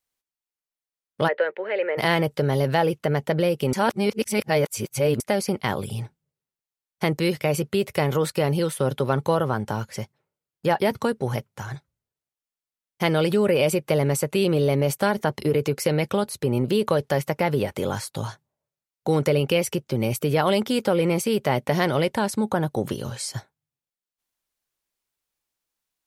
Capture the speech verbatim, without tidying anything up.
Laitoin puhelimen äänettömälle välittämättä Blaken saatnyyksekäjätsit täysin älliin. Hän pyyhkäisi pitkän ruskean hiussortuvan korvan taakse ja jatkoi puhettaan. Hän oli juuri esittelemässä tiimillemme startup-yrityksemme Klotspinin viikoittaista kävijätilastoa. Kuuntelin keskittyneesti ja olin kiitollinen siitä, että hän oli taas mukana kuvioissa.